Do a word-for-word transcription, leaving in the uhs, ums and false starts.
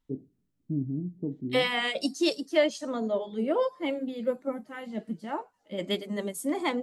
Hı hı, çok iyi. Ee, iki, iki aşamalı oluyor. Hem bir röportaj yapacağım e, derinlemesine hem